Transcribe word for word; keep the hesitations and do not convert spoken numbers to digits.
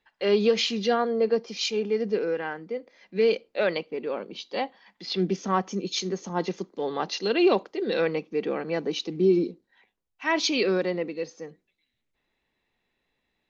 e, yaşayacağın negatif şeyleri de öğrendin ve örnek veriyorum işte. Şimdi bir saatin içinde sadece futbol maçları yok değil mi? Örnek veriyorum ya da işte bir her şeyi öğrenebilirsin.